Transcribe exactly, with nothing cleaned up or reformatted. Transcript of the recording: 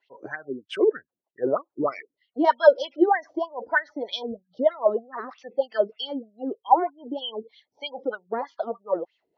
having children, you know? Like, yeah, but if you're a single person in general, you have to think of is you only being single for the rest of your life.